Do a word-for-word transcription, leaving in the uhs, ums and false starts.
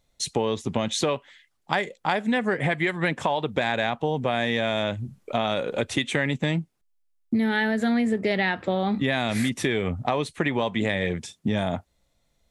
spoils the bunch. So I, I've never, have you ever been called a bad apple by uh, uh, a teacher or anything? No, I was always a good apple. Yeah, me too. I was pretty well behaved. Yeah.